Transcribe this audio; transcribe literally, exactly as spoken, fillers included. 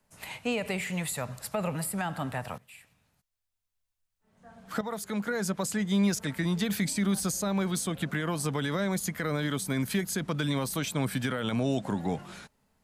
И это еще не все. С подробностями Антон Петрович. В Хабаровском крае за последние несколько недель фиксируется самый высокий прирост заболеваемости коронавирусной инфекцией по Дальневосточному федеральному округу.